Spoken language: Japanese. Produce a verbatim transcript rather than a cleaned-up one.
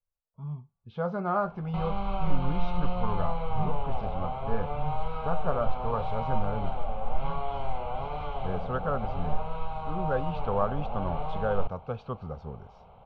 うん、幸せにならなくてもいいよっていう無意識の心がブロックしてしまって、だから人は幸せになれない。えー、それからですね、運がいい人悪い人の違いはたった一つだそうです。